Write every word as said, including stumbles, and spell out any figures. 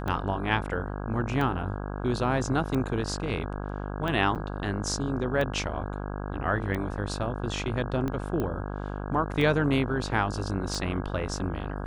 Not long after, Morgiana, whose eyes nothing could escape, went out, and seeing the red chalk, and arguing with herself as she had done before, marked the other neighbors' houses in the same place and manner.